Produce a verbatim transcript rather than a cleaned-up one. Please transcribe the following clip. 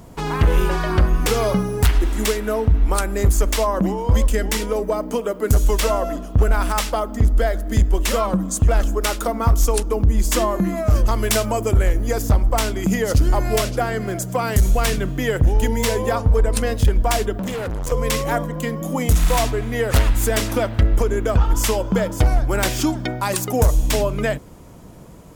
Look, if you ain't know, my name's Safari. We can be low, I pull up in a Ferrari. When I hop out, these bags be Bulgari. Splash when I come out, so don't be sorry. I'm in the motherland, yes, I'm finally here. I bought diamonds, fine wine and beer. Give me a yacht with a mansion by the pier. So many African queens far and near. Sam Clef, put it up, it's all bets. When I shoot, I score all net.